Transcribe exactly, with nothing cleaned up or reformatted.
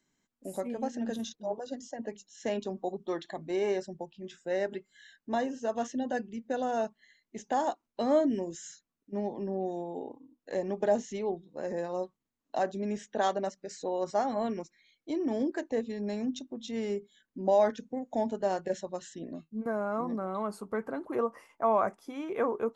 Com qualquer Sim, vacina que a gente toma, a gente sente, sente um pouco de dor de cabeça, um pouquinho de febre, mas a vacina da gripe, ela está há anos no, no, eh, no Brasil, eh, ela administrada nas pessoas há anos, e nunca teve nenhum tipo de morte por conta da, dessa vacina, não, né? não, é super tranquilo. Ó, aqui eu, eu